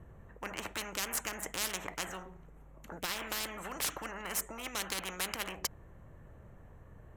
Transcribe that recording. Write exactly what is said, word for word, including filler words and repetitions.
Und ich bin ganz, ganz ehrlich, also bei meinen Wunschkunden ist niemand, der die Mentalität